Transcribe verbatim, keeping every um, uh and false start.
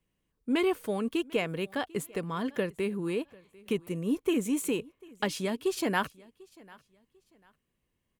میرے فون کے کیمرے کا استعمال کرتے ہوئے کتنی تیزی سے اشیاء کی شناخت